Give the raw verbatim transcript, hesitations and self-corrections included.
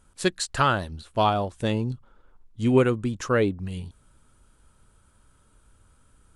Six times, vile thing, you would have betrayed me.